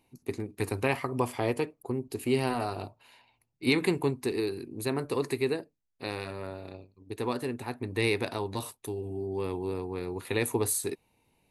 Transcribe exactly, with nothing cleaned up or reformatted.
بت- بتنتهي حقبة في حياتك كنت فيها، يمكن كنت آه، زي ما انت قلت كده، آه، بتبقى وقت الامتحانات متضايق بقى وضغط و- و- و- وخلافه. بس